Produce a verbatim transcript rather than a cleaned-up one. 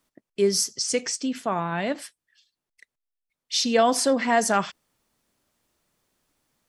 is sixty-five. She also has a